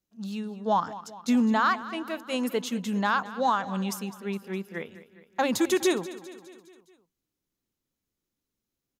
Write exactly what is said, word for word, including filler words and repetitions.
you want. Do not think of things that you do not want when you see three three three. I mean, two two two.